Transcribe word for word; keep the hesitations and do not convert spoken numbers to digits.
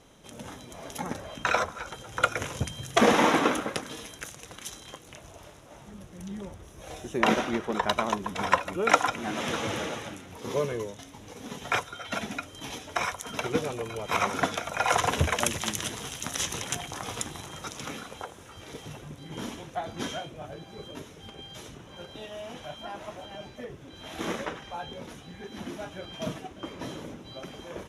Kasi nga ako yung katawan ng mga nanap ko katawan. Ko na yo. Kung ano mo ata.